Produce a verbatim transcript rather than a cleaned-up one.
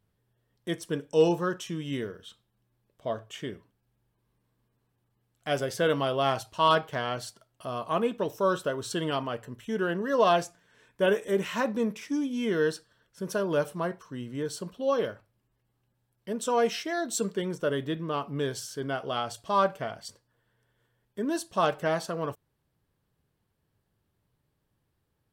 It's been over two years, part two. As I said in my last podcast, uh, on April first, I was sitting on my computer and realized that it had been two years since I left my previous employer. And so I shared some things that I did not miss in that last podcast. In this podcast, I want to